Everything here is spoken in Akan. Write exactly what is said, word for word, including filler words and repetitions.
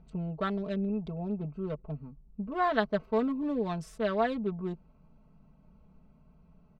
tungua no anim de won bedru epo ho. Bra datefo no hunu won se waye bebre